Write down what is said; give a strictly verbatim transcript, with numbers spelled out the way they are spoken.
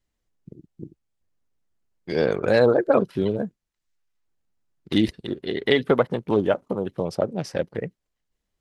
É, é legal o filme, né? E, e- ele foi bastante elogiado quando ele foi lançado nessa época aí.